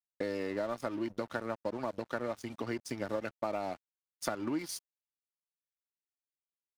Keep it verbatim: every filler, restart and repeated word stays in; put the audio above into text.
Eh, gana San Luis dos carreras por una, dos carreras, cinco hits sin errores para San Luis.